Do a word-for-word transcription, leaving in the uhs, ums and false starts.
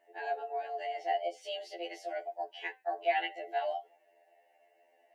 uh, Memorial Day is that it seems to be this sort of orga- organic development.